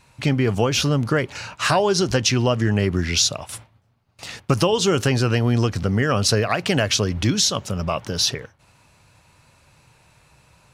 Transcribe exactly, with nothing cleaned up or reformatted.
can be a voice for them, great. How is it that you love your neighbors yourself? But those are the things I think we can look at the mirror and say, I can actually do something about this here.